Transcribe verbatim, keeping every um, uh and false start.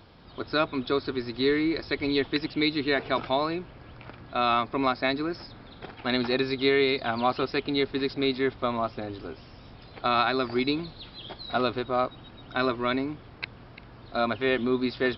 What's up? I'm Joseph Izaguirre, a second year physics major here at Cal Poly uh, from Los Angeles. My name is Ed Izaguirre. I'm also a second year physics major from Los Angeles. Uh, I love reading. I love hip hop. I love running. Uh, my favorite movies,